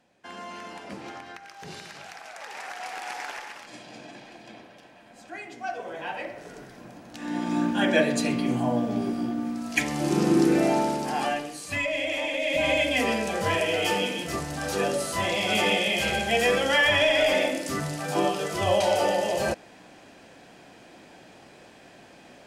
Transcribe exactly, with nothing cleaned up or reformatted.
Strange weather we're having. I better take you home. I'm singing in the rain, just singing in the rain, on the floor.